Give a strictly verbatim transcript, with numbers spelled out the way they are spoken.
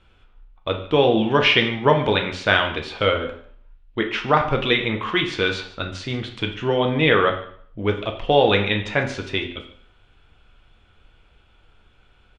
A dull, rushing, rumbling sound is heard, which rapidly increases and seems to draw nearer with appalling intensity.